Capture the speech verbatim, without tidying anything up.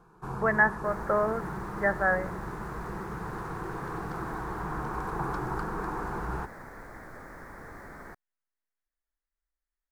Buenas fotos, ya sabes.